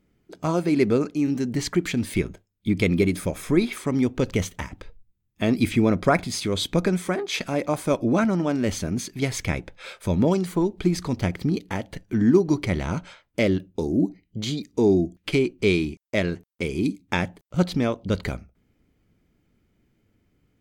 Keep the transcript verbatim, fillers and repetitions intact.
are available in the description field. You can get it for free from your podcast app. And if you want to practice your spoken French, I offer one-on-one lessons via Skype. For more info, please contact me at logokala, L O G O K A L A, at hotmail dot com.